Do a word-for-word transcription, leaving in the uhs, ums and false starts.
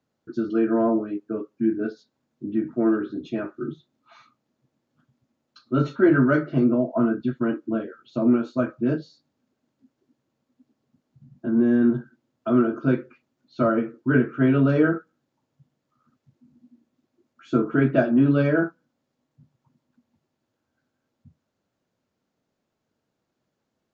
which is later on when we go through this and do corners and chamfers. Let's create a rectangle on a different layer. So I'm going to select this, and then I'm going to click, sorry, we're going to create a layer. So create that new layer.